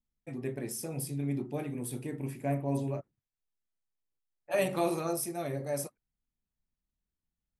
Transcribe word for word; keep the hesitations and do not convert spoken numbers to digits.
depressão, síndrome do pânico, não sei o quê, por ficar enclausurado. É, enclausurado assim, não, é essa.